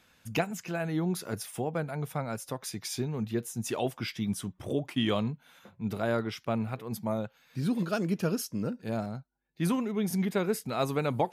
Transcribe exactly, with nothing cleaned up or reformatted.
Ganz kleine Jungs als Vorband angefangen als Toxic Sin und jetzt sind sie aufgestiegen zu Procyon, ein Dreiergespann, hat uns mal... Die suchen gerade einen Gitarristen, ne? Ja. Die suchen übrigens einen Gitarristen, also wenn ihr Bock